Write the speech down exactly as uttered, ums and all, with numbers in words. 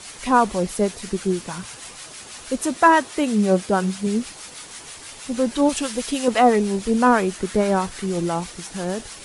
The cowboy said to the Gruagach, "It's a bad thing you have done, Hugh, for the daughter of the King of Erin will be married the day after your laugh is heard."